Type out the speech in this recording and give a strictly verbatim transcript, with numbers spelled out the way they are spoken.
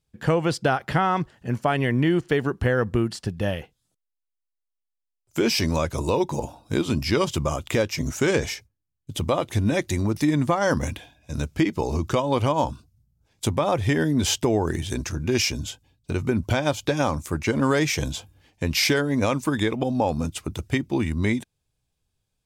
Tecovas dot com and find your new favorite pair of boots today. Fishing like a local isn't just about catching fish. It's about connecting with the environment and the people who call it home. It's about hearing the stories and traditions that have been passed down for generations and sharing unforgettable moments with the people you meet.